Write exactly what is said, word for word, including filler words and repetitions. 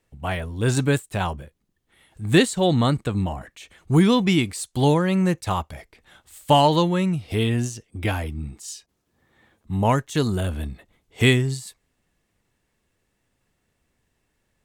by Elizabeth Talbot. This whole month of March, we will be exploring the topic, following His guidance. March eleventh, His